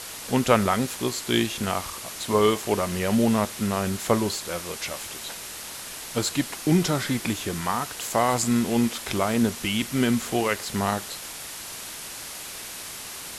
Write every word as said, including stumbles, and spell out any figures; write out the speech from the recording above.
und dann langfristig nach zwölf oder mehr Monaten einen Verlust erwirtschaftet. Es gibt unterschiedliche Marktphasen und kleine Beben im Forex-Markt.